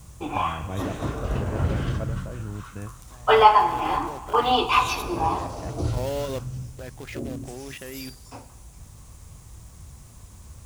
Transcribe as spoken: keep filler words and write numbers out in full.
아, 많이 나갔다 junto, né? 올라갑니다. 문이 닫힙니다. Rola, vai coxa com coxa aí.